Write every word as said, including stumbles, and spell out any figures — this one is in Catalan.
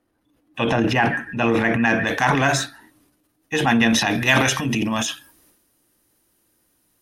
Tot al llarg del regnat de Carles es van llançar guerres contínues.